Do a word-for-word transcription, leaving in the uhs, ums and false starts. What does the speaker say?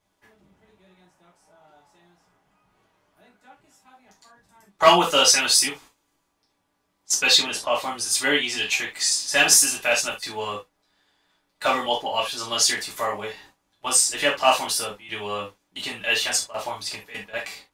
Problem with uh, Samus too, especially when it's platforms, it's very easy to trick. Samus isn't fast enough to uh, cover multiple options unless you're too far away. Once if you have platforms to you do uh, you can edge cancel platforms, you can fade back.